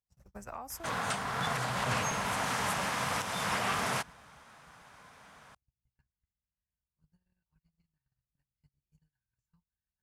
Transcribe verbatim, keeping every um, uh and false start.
It was also